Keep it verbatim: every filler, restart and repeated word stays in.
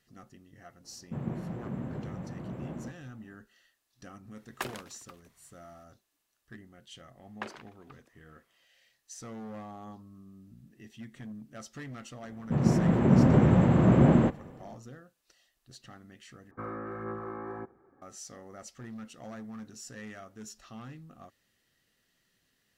nothing you haven't seen before. When you're done taking the exam, you're done with the course. So it's uh, pretty much uh, almost over with here. So um, if you can, that's pretty much all I wanted to say for this time. Put a pause there. Just trying to make sure I do. Uh, so that's pretty much all I wanted to say uh, this time. Uh,